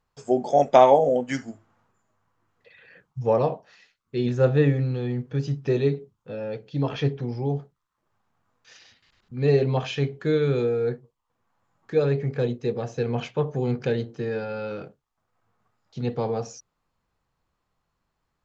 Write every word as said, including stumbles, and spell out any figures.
vos grands-parents ont du goût. Voilà. Et ils avaient une, une petite télé euh, qui marchait toujours, mais elle marchait que, euh, que avec une qualité basse. Elle marche pas pour une qualité euh, qui n'est pas basse.